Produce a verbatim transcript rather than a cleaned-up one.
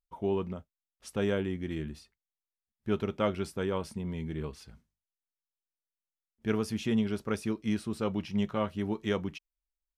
холодно, стояли и грелись. Петр также стоял с ними и грелся. Первосвященник же спросил Иисуса об учениках его и об учениках